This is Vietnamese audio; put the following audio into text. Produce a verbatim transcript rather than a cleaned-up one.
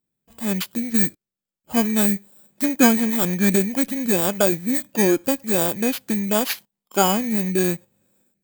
Thành tiếng Việt. Hôm nay, chúng tôi hân hạnh gửi đến quý khán giả bài viết của tác giả Dustin Dash có nhan đề